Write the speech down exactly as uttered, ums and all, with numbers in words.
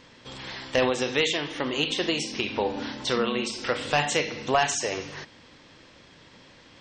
There was a vision from each of these people to release prophetic blessing